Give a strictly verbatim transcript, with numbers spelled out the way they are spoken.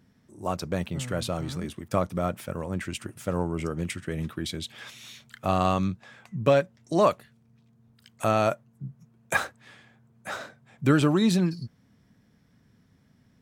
Lots of banking stress, obviously, as we've talked about, federal interest, Federal Reserve interest rate increases. Um, but look, uh, there's a reason